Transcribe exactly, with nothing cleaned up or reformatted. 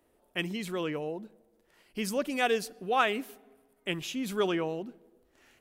and he's really old. He's looking at his wife, and she's really old.